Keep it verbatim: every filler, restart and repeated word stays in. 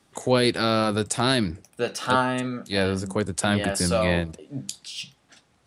quite uh, the time. The time. That, yeah, it was quite the time-consuming yeah, so, end.